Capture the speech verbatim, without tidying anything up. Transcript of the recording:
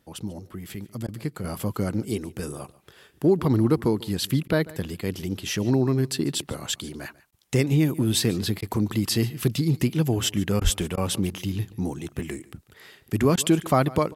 vores morgenbriefing, og hvad vi kan gøre for at gøre den endnu bedre. Brug et par minutter på at give os feedback. Der ligger et link i shownoterne til et spørgeskema. Den her udsendelse kan kun blive til, fordi en del af vores lyttere støtter os med et lille månedligt beløb. Vil du også støtte Kvartibolt,